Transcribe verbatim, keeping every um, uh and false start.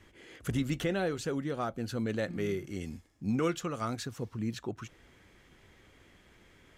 Fordi vi kender jo Saudi-Arabien som et land med en nul-tolerance for politisk opposition.